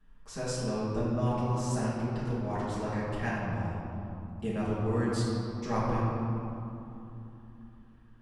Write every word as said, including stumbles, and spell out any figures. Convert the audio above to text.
slowed, the Nautilus sank into the waters like a cannonball. In other words, dropping.